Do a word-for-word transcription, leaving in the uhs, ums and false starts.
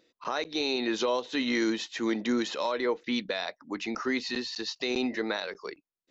High gain is also used to induce audio feedback, which increases sustain dramatically.